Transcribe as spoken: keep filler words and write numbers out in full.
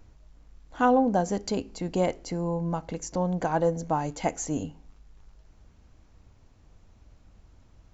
How Long Does IT Take to get to Mugliston Gardens By Taxi